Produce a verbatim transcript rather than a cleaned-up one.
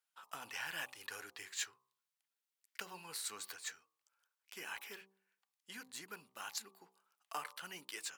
अँध्यारा दिनहरू देख्छु तब म सोच्दछु कि आखिर यो जीवन बाँच्नुको अर्थ नै के छ।